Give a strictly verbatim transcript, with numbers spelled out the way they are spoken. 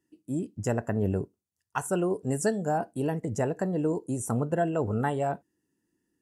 ఈ జలకన్యలు. అసలు నిజంగా ఇలాంటి జలకన్యలు ఈ సముద్రాల్లో ఉన్నాయా?